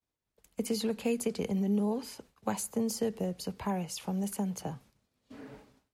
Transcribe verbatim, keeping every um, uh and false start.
It is located in the north-western suburbs of Paris from the centre.